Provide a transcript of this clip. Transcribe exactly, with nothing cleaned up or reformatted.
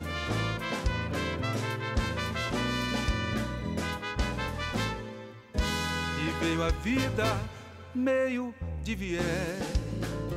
E veio a vida meio de viés,